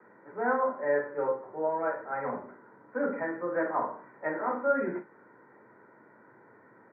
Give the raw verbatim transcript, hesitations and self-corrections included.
as well as your chloride ion. So you cancel them out. And after you